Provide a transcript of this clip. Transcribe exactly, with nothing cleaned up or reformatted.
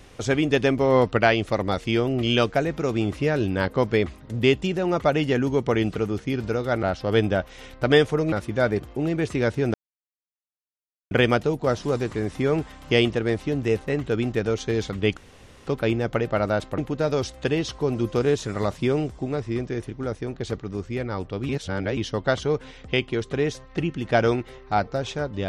Se vinte tempo para a información local e provincial na COPE. Detida unha parella Lugo por introducir droga na súa venda. Tamén foron na cidade unha investigación rematou coa súa detención e a intervención de ciento vinte doses de cocaína preparadas para imputados tres condutores en relación cun accidente de circulación que se producía na autovía. Iso caso é que os tres triplicaron a taxa de